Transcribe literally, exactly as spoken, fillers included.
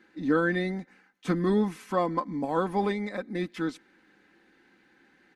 yearning to move from marveling at nature's